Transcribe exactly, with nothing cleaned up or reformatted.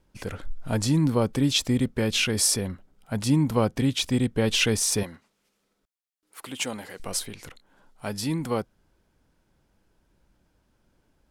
один, два, три, четыре, пять, шесть, семь. один, два, три, четыре, пять, шесть, семь. Включенный хай-пас фильтр. один, два,